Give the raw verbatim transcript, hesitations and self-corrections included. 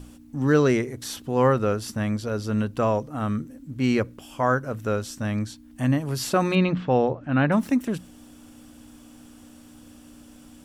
really explore those things as an adult, um, be a part of those things. And it was so meaningful. And I don't think there's